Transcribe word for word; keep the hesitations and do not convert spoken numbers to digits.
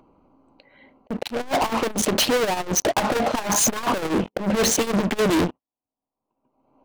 The pair often satirized upper-class snobbery and perceived beauty.